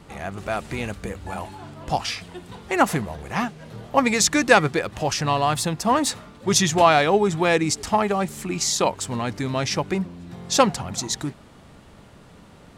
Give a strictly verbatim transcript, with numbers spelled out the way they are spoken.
they have about being a bit, well, posh. Ain't nothing wrong with that. I think it's good to have a bit of posh in our lives sometimes, which is why I always wear these tie-dye fleece socks when I do my shopping. Sometimes it's good